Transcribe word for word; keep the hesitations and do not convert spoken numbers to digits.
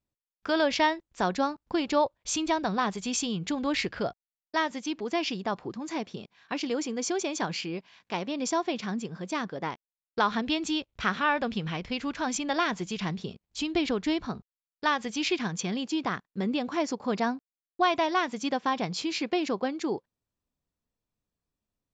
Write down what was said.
歌乐山、枣庄、贵州、新疆等辣子鸡吸引众多食客。辣子鸡不再是一道普通菜品，而是流行的休闲小食，改变着消费场景和价格带。老韩边鸡、塔哈尔等品牌推出创新的辣子鸡产品，均备受追捧。辣子鸡市场潜力巨大，门店快速扩张，外带辣子鸡的发展趋势备受关注。